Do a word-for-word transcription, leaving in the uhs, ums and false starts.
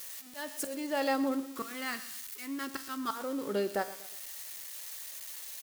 कित्याक चली जाल्या म्हूण कळल्यार तेन्ना ताका मारून उडयतात